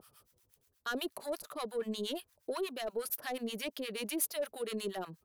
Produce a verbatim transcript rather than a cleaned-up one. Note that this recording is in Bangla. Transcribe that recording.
আমি খোঁজ খবর নিয়ে ওই ব্যবস্থায় নিজেকে রেজিস্টার করে নিলাম।